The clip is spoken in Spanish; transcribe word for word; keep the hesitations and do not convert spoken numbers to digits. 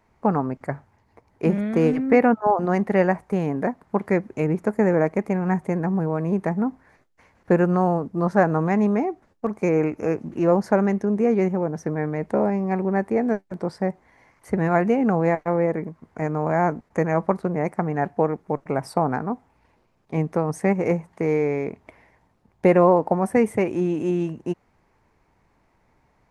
económica. Este, Mm, pero no, no entré a las tiendas porque he visto que de verdad que tiene unas tiendas muy bonitas, ¿no? Pero no, no, o sea, no me animé porque el- eh, iba solamente un día y yo dije, bueno, si me meto en alguna tienda, entonces se me va el día y no voy a ver, eh, no voy a tener oportunidad de caminar por, por la zona, ¿no? Entonces, este, pero, ¿cómo se dice? Y,